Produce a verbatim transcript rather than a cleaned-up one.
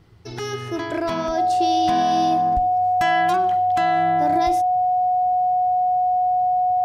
Прочие